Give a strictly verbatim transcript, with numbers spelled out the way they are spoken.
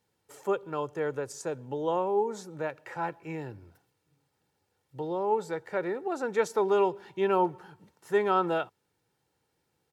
footnote there that said blows that cut in. Blows that cut in. It wasn't just a little, you know, thing on the